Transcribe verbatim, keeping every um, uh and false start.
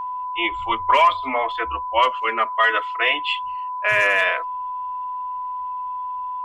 e foi próximo ao Centro Pop, foi na parte da frente. É,